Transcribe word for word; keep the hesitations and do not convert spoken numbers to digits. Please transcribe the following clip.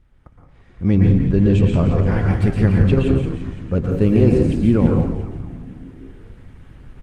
I mean, the initial thought is like, I gotta take care of my children. But the thing is, is you don't